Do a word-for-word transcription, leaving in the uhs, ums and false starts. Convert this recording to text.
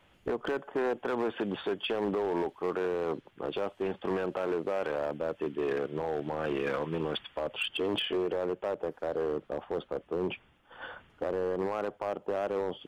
Eu cred că trebuie să disociem două lucruri. Această instrumentalizare a datei de nouă mai o mie nouă sute patruzeci și cinci și realitatea care a fost atunci, care în mare parte are un